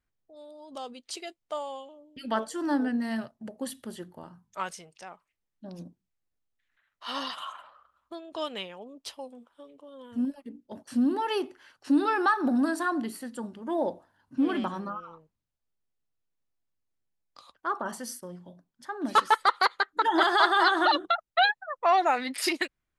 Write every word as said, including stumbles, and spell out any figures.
어, 나 미치겠다. 이거 어, 맞추고 어. 나면은 먹고 싶어질 거야. 아, 진짜. 어. 하, 흥건해. 엄청 흥건한. 국물이, 어, 국물이, 국물만 먹는 사람도 있을 정도로 국물이 많아. 음, 아, 맛있어, 이거. 참 맛있어. 어, 나 미치겠다.